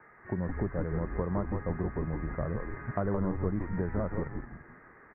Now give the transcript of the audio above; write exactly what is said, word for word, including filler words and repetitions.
cunoscute ale unor formații sau grupuri muzicale, ale unor soliști deja cunoscuți.